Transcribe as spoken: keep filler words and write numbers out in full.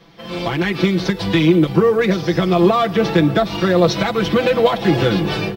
By nineteen sixteen, the brewery has become the largest industrial establishment in Washington.